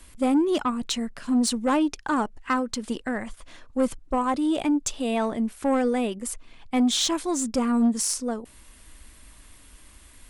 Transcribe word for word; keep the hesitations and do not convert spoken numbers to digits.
Then the otter comes right up out of the earth, with body and tail and four legs, and shuffles down the slope.